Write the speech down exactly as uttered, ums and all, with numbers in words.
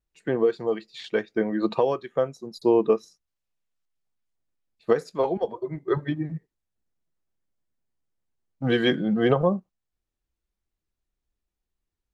Spielen war ich immer richtig schlecht. Irgendwie so Tower Defense und so, das. Ich weiß nicht warum, aber irg- irgendwie. Wie, wie, wie nochmal?